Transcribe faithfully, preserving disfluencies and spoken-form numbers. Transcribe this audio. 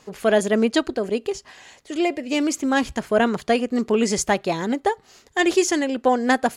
που φοράς ρε Μίτσο, που το βρήκες. Τους λέει παιδιά, εμείς στη μάχη τα φοράμε αυτά γιατί είναι πολύ ζεστά και άνετα. Αρχίσανε λοιπόν να τα